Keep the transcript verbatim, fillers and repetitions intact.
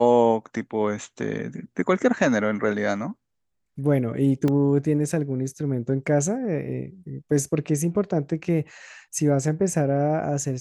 rock, tipo este, de, de cualquier género en realidad, ¿no? Bueno, ¿y tú tienes algún instrumento en casa? Eh, eh, pues porque es importante que si vas a empezar a, a hacer